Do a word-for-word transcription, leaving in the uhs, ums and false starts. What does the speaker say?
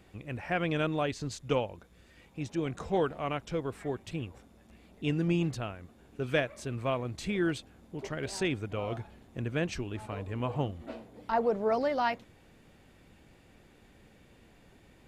and having an unlicensed dog. He's due in court on October fourteenth. In the meantime, the vets and volunteers will try to save the dog and eventually find him a home. I would really like